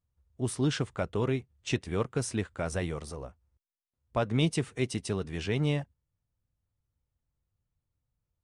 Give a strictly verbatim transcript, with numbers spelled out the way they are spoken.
услышав который, четверка слегка заерзала. Подметив эти телодвижения,